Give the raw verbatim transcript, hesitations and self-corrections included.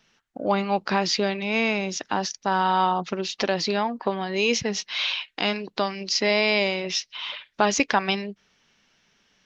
o en ocasiones hasta frustración, como dices. Entonces, básicamente